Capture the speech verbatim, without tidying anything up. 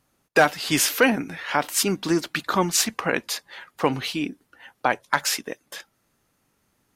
that his friend had simply become separate from him by accident.